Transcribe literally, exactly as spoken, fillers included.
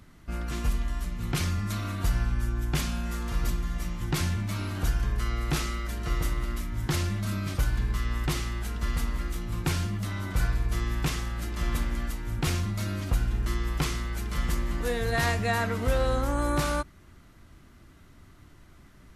Well, I got a room.